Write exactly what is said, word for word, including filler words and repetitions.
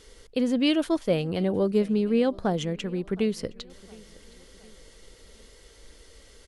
It is a beautiful thing, and it will give me real pleasure to reproduce it.